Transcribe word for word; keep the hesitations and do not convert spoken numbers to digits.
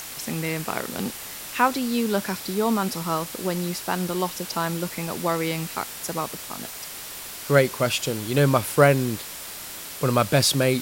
the environment. How do you look after your mental health when you spend a lot of time looking at worrying facts about the planet? Great question. You know, my friend, one of my best mates,